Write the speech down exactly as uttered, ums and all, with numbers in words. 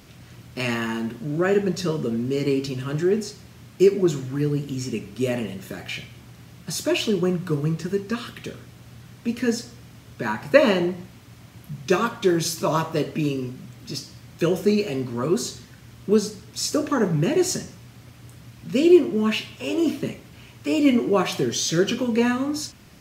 And right up until the mid eighteen hundreds, it was really easy to get an infection, especially when going to the doctor. Because back then, doctors thought that being just filthy and gross was still part of medicine. They didn't wash anything. They didn't wash their surgical gowns.